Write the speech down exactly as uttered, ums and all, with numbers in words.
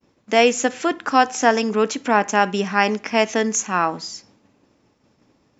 there is a food court selling Roti Prata behind Cathern's house